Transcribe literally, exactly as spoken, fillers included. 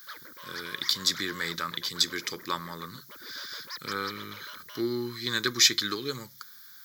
E, ikinci bir meydan, ikinci bir toplanma alanı. E, bu yine de bu şekilde oluyor ama